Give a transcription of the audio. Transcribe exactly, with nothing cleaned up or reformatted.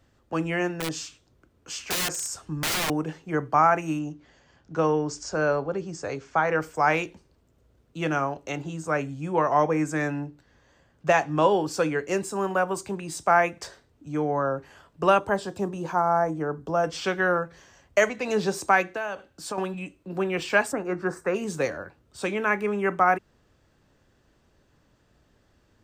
when you're in this stress mode, your body goes to, what did he say? Fight or flight, you know, and he's like, you are always in that mode. So your insulin levels can be spiked. Your blood pressure can be high. Your blood sugar, everything is just spiked up. So when you, when you're stressing, it just stays there. So you're not giving your body